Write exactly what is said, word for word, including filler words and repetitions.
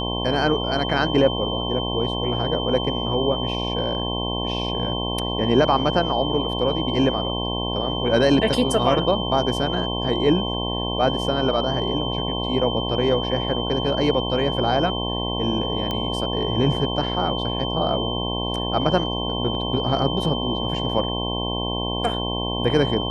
انا انا انا كان عندي لاب برضه، عندي لاب كويس وكل حاجه، ولكن هو مش مش يعني اللاب عامه عمره الافتراضي بيقل مع الوقت، تمام، والاداء اللي بتاخده اكيد طبعا. النهارده بعد سنه هيقل، بعد السنه اللي بعدها هيقل، ومشاكل كتيره وبطاريه وشاحن وكده كده. اي بطاريه في العالم ال- يعني ص- الهيلث بتاعها او صحتها او عامه ب- بت- ب- هتبوظ هتبوظ مفيش مفر، صح. ده كده كده.